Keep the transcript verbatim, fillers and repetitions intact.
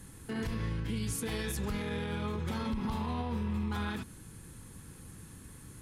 He says, welcome home, my